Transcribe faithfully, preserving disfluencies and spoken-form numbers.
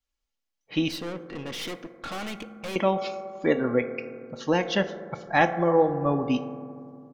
He served in the ship König Adolf Friedrich, the flagship of Admiral Modee.